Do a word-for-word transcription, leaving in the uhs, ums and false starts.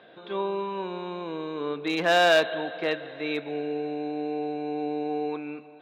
بها تكذبون